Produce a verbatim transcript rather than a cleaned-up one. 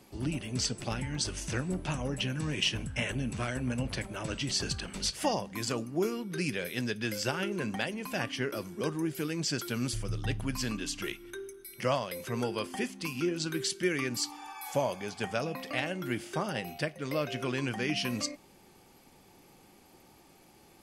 Leading suppliers of thermal power generation and environmental technology systems. Fogg is a world leader in the design and manufacture of rotary filling systems for the liquids industry. Drawing from over fifty years of experience, Fogg has developed and refined technological innovations